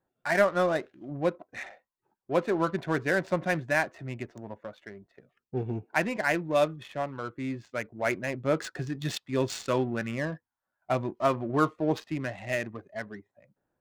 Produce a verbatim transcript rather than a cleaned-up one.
I don't know, like, what what's it working towards there? And sometimes that, to me, gets a little frustrating, too. Mm-hmm. I think I love Sean Murphy's, like, White Knight books because it just feels so linear of, of we're full steam ahead with everything.